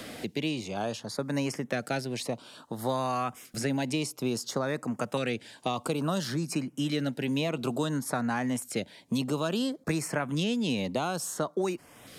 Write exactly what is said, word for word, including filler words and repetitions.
Ты переезжаешь, особенно если ты оказываешься в взаимодействии с человеком, который коренной житель или, например, другой национальности. Не говори при сравнении, да, с «ой,